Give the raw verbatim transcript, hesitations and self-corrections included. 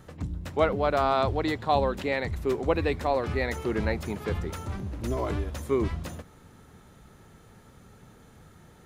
What what uh what do you call organic food? What did they call organic food in nineteen fifty? No idea. Food.